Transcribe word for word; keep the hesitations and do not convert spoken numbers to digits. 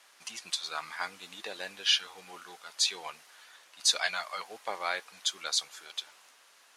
In diesem Zusammenhang die niederländische Homologation, die zu einer europaweiten Zulassung führte.